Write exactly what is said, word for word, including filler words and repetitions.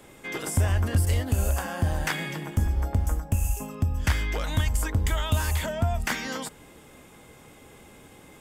with a sadness in her eye. What makes a girl like her feel